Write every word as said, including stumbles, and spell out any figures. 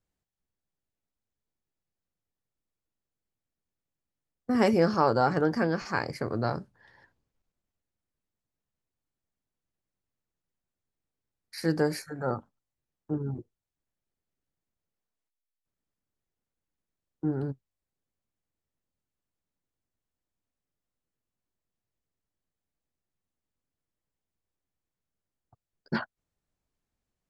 那还挺好的，还能看个海什么的。是的，是的，嗯嗯嗯，